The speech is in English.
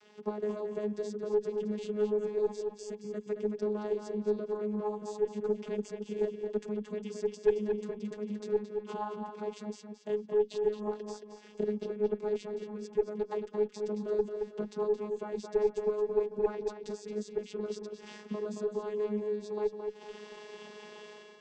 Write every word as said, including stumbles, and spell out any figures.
Health and Disability Commissioner reveals significant delays in delivering non-surgical cancer care between twenty sixteen and twenty twenty-two, harmed patients and breached their rights. It included a patient who was given eight weeks to live, but told he faced a twelve-week wait to see a specialist. Melissa Vining News Late.